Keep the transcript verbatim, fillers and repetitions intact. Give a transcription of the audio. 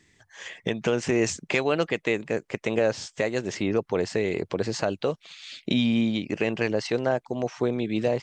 Entonces, qué bueno que, te- que tengas, te hayas decidido por ese, por ese salto. Y en relación a cómo fue mi vida